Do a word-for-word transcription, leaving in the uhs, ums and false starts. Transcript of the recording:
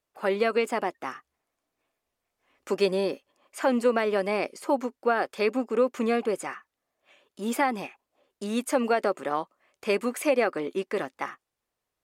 권력을 잡았다. 북인이 선조 말년에 소북과 대북으로 분열되자 이산해, 이이첨과 더불어 대북 세력을 이끌었다.